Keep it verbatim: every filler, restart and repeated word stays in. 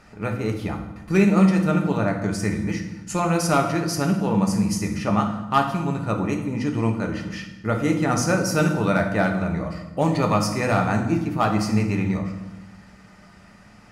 Rafi Ekyan, Play'in önce tanık olarak gösterilmiş, sonra savcı sanık olmasını istemiş ama hakim bunu kabul etmeyince durum karışmış. Rafi Ekyan ise sanık olarak yargılanıyor. Onca baskıya rağmen ilk ifadesine direniyor.